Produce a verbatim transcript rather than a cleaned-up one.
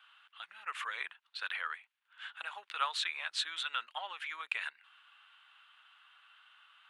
"I'm not afraid," said Harry, "and I hope that I'll see Aunt Susan and all of you again."